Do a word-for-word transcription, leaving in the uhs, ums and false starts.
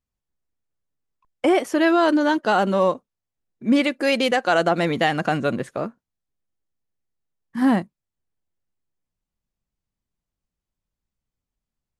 え、それはあの、なんかあの、ミルク入りだからダメみたいな感じなんですか？はい。